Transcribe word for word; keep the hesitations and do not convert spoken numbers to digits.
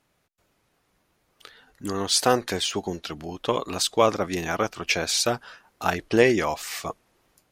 Nonostante il suo contributo, la squadra viene retrocessa ai play-off.